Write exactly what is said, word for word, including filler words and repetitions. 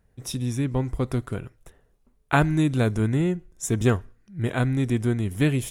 Utiliser bande protocole. Amener de la donnée, c'est bien, mais amener des données vérifiées